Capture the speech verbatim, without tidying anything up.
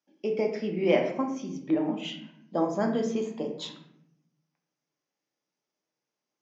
est attribué à Francis Blanche dans un de ses sketchs.